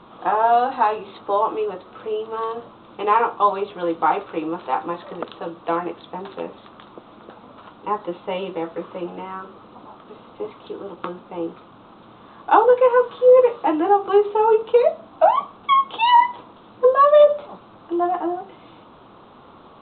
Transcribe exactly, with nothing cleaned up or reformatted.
Oh, how you spoiled me with Prima. And I don't always really buy Prima that much because it's so darn expensive. I have to save everything now. This, this cute little blue thing. Oh, look at how cute. A little blue sewing kit. Oh, so cute. I love it. I love it. I love it.